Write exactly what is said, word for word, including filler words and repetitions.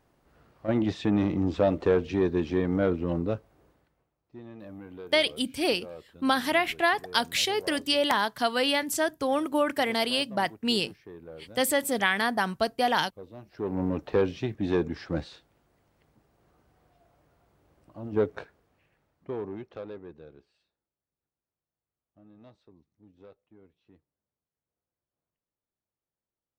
hangisini insan tercih edeceği mevzuunda तर इथे महाराष्ट्रात अक्षय तृतीयेला खवय्यांचं तोंड गोड करणारी एक बातमी आहे. तसंच Rana दाम्पत्याला tercih bize düşmez. Ancak doğruyu talep ederiz. Hani nasıl bu zat diyor ki